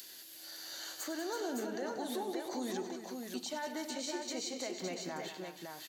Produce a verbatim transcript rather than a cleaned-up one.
Fırının önünde uzun bir kuyruk. İçeride çeşit çeşit ekmekler.